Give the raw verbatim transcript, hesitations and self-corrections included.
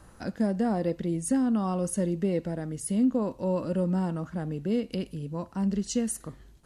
che da reprisano allo Serie B Paramisenko o Romano Hramibé e Ivo Andricesco.